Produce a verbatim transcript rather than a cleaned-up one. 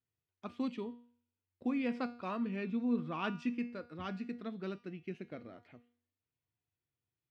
अब सोचो, कोई ऐसा काम है जो वो राज्य की त राज्य की तरफ गलत तरीके से कर रहा था।